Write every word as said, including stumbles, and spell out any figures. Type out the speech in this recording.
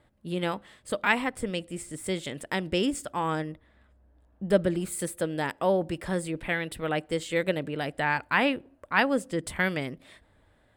you know? So I had to make these decisions. And based on the belief system that, oh, because your parents were like this, you're going to be like that, I I was determined